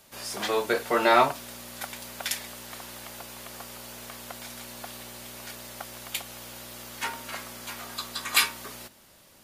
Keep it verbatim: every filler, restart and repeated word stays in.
Just a little bit for now.